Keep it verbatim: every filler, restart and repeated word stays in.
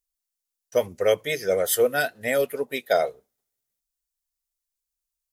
Són propis de la zona neotropical.